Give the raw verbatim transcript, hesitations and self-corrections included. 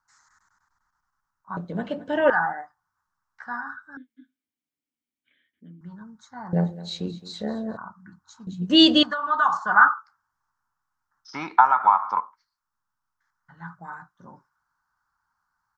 Oddio, ma che parola è? Ca la B non c'è, la C c'è, A, B, C, G. D di Domodossola? Sì, alla quattro. Alla quattro.